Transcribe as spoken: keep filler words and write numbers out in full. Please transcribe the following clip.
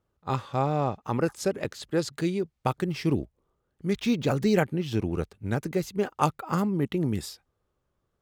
آہا! امرتسر ایکسپریس گیہ پکن شروع ۔ مےٚ چھ یہ جلدی رٹنٕچ ضٔروٗرت نتہٕ گژھِ مےٚ اکھ اہم میٹنگ مس۔